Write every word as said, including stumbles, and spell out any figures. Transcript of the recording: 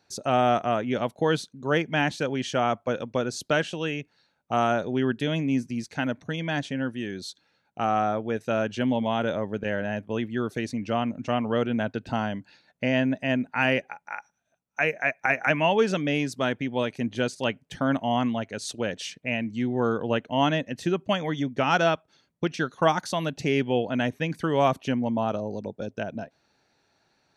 Uh, uh, you, of course, great match that we shot, but but especially uh, we were doing these these kind of pre-match interviews uh, with uh, Jim LaMotta over there, and I believe you were facing John John Roden at the time, and and I. I, I, I I'm always amazed by people that can just like turn on like a switch, and you were like on it, and to the point where you got up, put your Crocs on the table, and I think threw off Jim LaMotta a little bit that night.